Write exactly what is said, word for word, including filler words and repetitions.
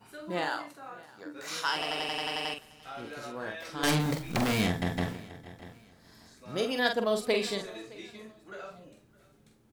So now, you're kind because you are a kind man. Maybe not the most patient.